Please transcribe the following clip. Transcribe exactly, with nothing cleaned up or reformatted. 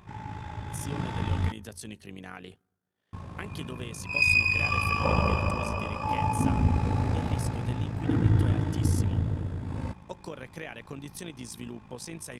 Azione delle organizzazioni criminali. Anche dove si possono creare fenomeni virtuosi di ricchezza, il rischio dell'inquinamento è altissimo. Occorre creare condizioni di sviluppo senza il